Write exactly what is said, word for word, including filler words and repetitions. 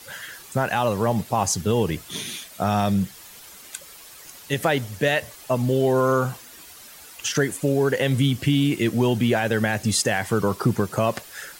it's not out of the realm of possibility. Um, if I bet a more straightforward M V P, it will be either Matthew Stafford or Cooper Kupp.